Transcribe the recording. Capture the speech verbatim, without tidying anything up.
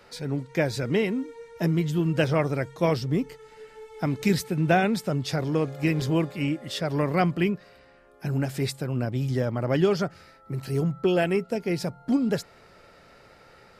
En un casament, enmig d'un desordre còsmic, amb Kirsten Dunst, amb Charlotte Gainsbourg i Charlotte Rampling, en una festa en una villa meravellosa, mentre hi ha un planeta que és a punt de...